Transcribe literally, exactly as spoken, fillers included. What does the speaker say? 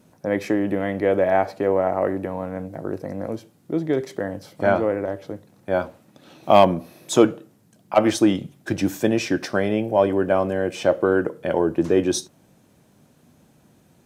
They make sure you're doing good. They ask you well, how you're doing and everything. And it was it was a good experience. I yeah. enjoyed it actually. Yeah. Um, so obviously, could you finish your training while you were down there at Shepherd, or did they just